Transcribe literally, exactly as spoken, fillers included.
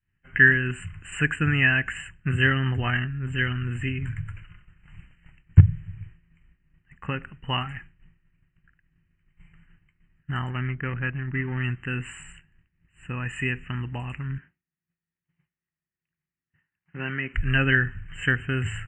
vector is six in the x, zero in the y, and zero in the z. I click apply. Now let me go ahead and reorient this so I see it from the bottom. And then make another surface